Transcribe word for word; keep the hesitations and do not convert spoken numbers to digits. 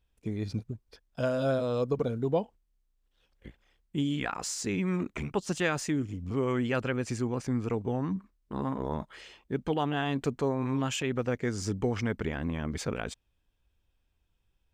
Uh, dobre, Ľubo? Ja si, v podstate asi v jadre veci súhlasím s Robom. No, podľa mňa je toto naše iba také zbožné prianie, aby sa vrátili.